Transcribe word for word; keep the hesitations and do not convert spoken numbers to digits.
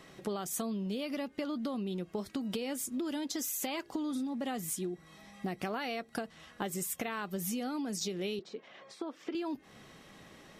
população negra pelo domínio português durante séculos no Brasil. Naquela época, as escravas e amas de leite sofriam